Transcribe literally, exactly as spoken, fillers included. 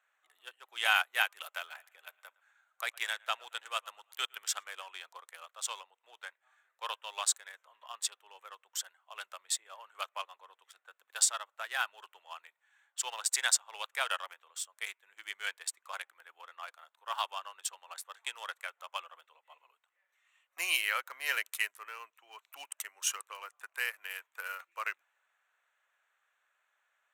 joku jää, jäätila tällä hetkellä. Että kaikki näyttää muuten hyvältä, mutta työttömyyshän meillä on liian korkealla tasolla, mutta muuten korot on laskeneet, on ansiotuloverotuksen alentamisia, on hyvät palkankorotukset, että pitäisi saada tämä jää murtumaan, niin suomalaiset sinänsä haluavat käydä ravintolassa. On kehittynyt hyvin myönteisesti kahdenkymmenen vuoden aikana, että kun rahaa vaan on, niin suomalaiset, varsinkin nuoret, käyttää paljon ravintolapalveluita. Niin, aika mielenkiintoinen on tuo tutkimus, jota olette tehneet pari